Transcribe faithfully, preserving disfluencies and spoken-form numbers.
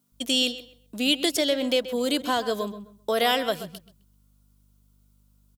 രീതിയിൽ വീട്ടുചെലവിന്റെ ഭൂരിഭാഗവും ഒരാൾ വഹിക്കും.